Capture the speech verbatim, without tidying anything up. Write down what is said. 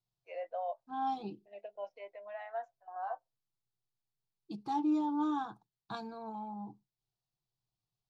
けれど、はい。何とか教えてもらえますか？イタリアは、あの、